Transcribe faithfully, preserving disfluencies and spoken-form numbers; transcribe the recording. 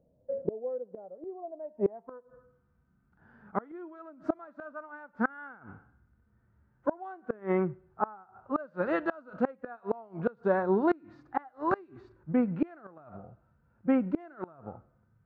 the Word of God? Are you willing to make the effort? Are you willing? Somebody says, I don't have time. For one thing, uh, listen, it doesn't take that long just to at least, at least, beginner level, beginner level,